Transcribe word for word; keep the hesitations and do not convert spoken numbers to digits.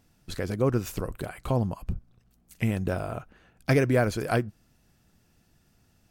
Those guys, I go to the throat guy, call him up. And uh, I got to be honest with you, I